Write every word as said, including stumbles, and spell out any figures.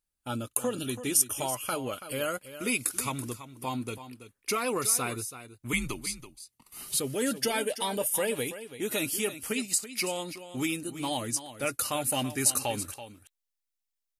And currently this car have an air leak coming from the driver's side windows. So when you drive on the freeway, you can hear pretty strong wind noise that comes from this corner.